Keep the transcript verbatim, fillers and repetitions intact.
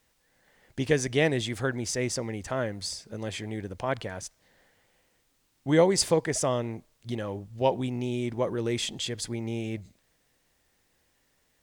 Because again, as you've heard me say so many times, unless you're new to the podcast, we always focus on, you know, what we need, what relationships we need.